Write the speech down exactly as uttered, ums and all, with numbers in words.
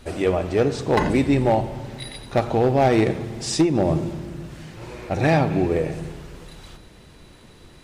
evanđelskog vidimo kako ovaj Simon reaguje